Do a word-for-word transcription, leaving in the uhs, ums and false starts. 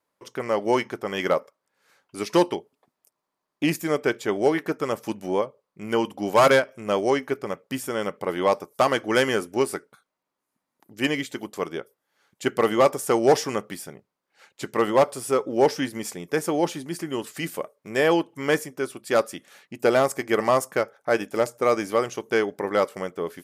точка на логиката на играта. Защото истината е, че логиката на футбола не отговаря на логиката на писане на правилата. Там е големия сблъсък. Винаги ще го твърдя. Че правилата са лошо написани. Че правилата са лошо измислени. Те са лошо измислени от FIFA, не от местните асоциации. Италианска, германска, хайде, италианска трябва да извадим, защото те управляват в момента в FIFA.